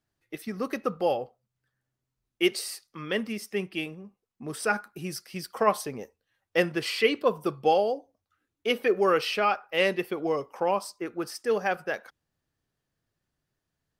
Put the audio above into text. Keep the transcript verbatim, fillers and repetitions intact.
if you look at the ball, it's Mendy's thinking Musaka, he's he's crossing it. And the shape of the ball, if it were a shot and if it were a cross, it would still have that